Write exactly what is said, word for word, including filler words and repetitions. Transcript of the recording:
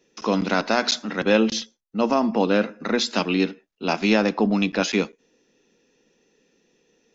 Els contraatacs rebels no van poder restablir la via de comunicació.